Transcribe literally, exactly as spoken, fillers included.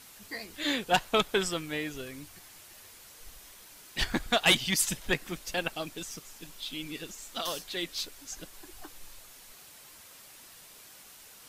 Great. That was amazing. I used to think Lieutenant Hummus was a genius. Oh, Jay Chosen.